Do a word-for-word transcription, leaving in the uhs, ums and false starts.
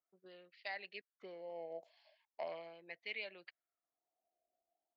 وبالفعل جِبت آآ material وك